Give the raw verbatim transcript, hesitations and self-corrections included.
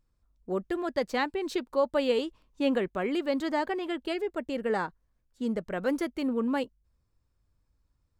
ஒட்டுமொத்த சாம்பியன்ஷிப் கோப்பையை எங்கள் பள்ளி வென்றதாக நீங்கள் கேள்விப்பட்டீர்களா? இந்த பிரபஞ்சத்தின் உண்மை